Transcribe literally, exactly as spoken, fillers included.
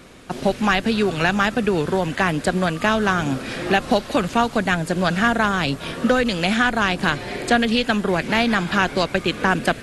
พบไม้พยุงและไม้ประดู่รวมกันจำนวนเก้าลังและพบคนเฝ้าโกดังจำนวนห้ารายโดยหนึ่งในห้ารายค่ะเจ้าหน้าที่ตำรวจได้นำพาตัวไปติดตามจับ